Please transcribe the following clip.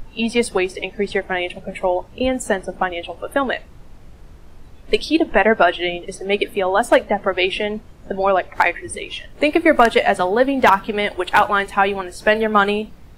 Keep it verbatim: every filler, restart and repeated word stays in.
easiest ways to increase your financial control and sense of financial fulfillment. The key to better budgeting is to make it feel less like deprivation and more like prioritization. Think of your budget as a living document which outlines how you want to spend your money